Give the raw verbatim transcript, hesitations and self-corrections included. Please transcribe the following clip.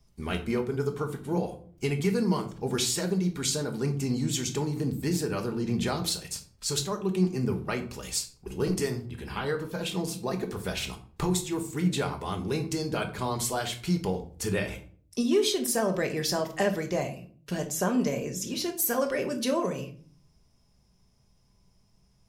might be open to the perfect role. In a given month, over seventy percent of LinkedIn users don't even visit other leading job sites. So start looking in the right place. With LinkedIn, you can hire professionals like a professional. Post your free job on linkedin.com slash people today. You should celebrate yourself every day, but some days you should celebrate with jewelry.